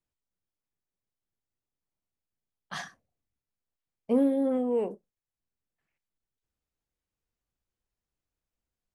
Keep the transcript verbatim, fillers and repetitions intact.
あ、うーん。